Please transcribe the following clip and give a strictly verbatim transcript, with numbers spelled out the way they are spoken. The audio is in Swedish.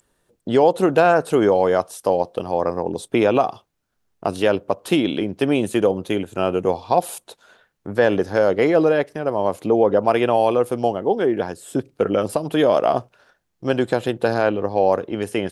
Jag tror, där tror jag ju att staten har en roll att spela. Att hjälpa till, inte minst i de tillfällen där du har haft väldigt höga elräkningar, där man har haft låga marginaler. För många gånger är det här superlönsamt att göra. Men du kanske inte heller har investerings